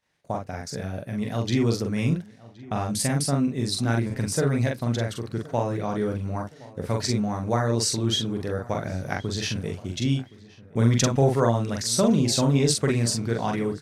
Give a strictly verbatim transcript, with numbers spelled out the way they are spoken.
quad packs. Uh, I mean, L G was the main. Um, Samsung is not even considering headphone jacks with good quality audio anymore. They're focusing more on wireless solution with their uh, acquisition of A K G. When we jump over on like Sony, Sony is putting in some good audio